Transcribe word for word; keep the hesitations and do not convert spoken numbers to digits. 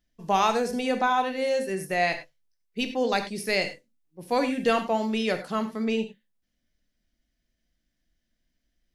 bothers me about it is, is that people, like you said, before you dump on me or come for me,